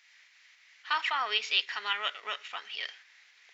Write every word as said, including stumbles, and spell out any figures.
How far away is Kama Road Road from here?